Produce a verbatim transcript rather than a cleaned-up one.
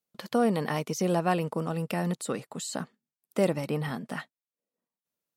toinen äiti sillä välin, kun olin käynyt suihkussa. Tervehdin häntä.